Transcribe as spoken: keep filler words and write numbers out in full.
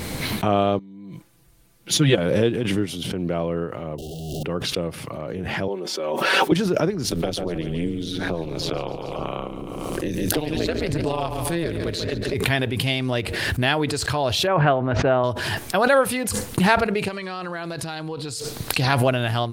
Um, so yeah, Edge versus Finn Balor, uh, dark stuff uh, in Hell in a Cell, which is I think this is the best way to use Hell in a Cell. Um, it, it don't it should be to blow off a feud, which it, it kind of became like now we just call a show Hell in a Cell, and whatever feuds happen to be coming on around that time, we'll just have one in a Hell